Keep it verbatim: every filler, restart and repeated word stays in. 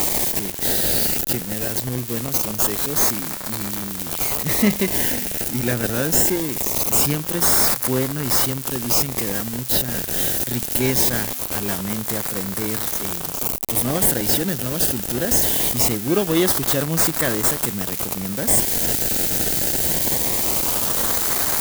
que, que me das muy buenos consejos y, y, y la verdad es que siempre es bueno y siempre dicen que da mucha riqueza a la mente aprender eh, pues nuevas tradiciones, nuevas culturas, y seguro voy a escuchar música de esa que me recomiendas.